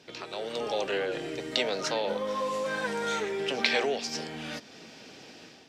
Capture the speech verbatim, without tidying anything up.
다가오는 거를 느끼면서 좀 괴로웠어요.